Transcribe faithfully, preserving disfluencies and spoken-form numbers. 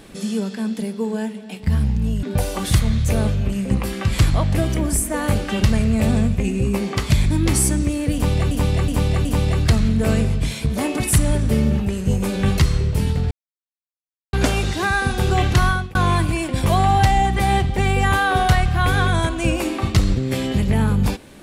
Dio a kam treguar, e kam një, o shumë të mirë, o plotu saj për me një dhirë. Më së miri, e li, e li, e li, e këndoj, dhe për cëllin mirë. Një këngo pa mahir, o edhe peja, o e ka një, në ramë,